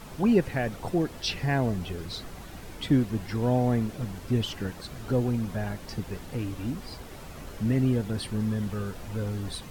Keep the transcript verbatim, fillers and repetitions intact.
We have had court challenges to the drawing of districts going back to the eighties. Many of us remember those